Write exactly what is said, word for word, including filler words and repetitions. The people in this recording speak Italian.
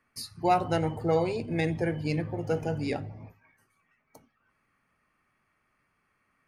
Guardano Chloe mentre viene portata via.